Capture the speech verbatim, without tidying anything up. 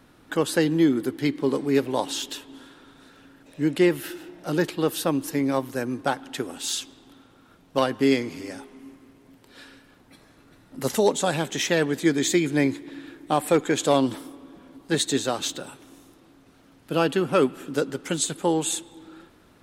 because they knew the people that we have lost. You give a little of something of them back to us by being here. The thoughts I have to share with you this evening are focused on this disaster. But I do hope that the principles